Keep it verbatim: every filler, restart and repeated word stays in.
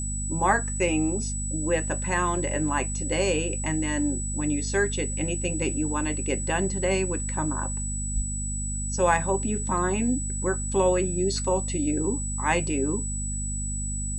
mark things with a pound and like today, and then when you search it, anything that you wanted to get done today would come up. So I hope you find Workflowy useful to you. I do.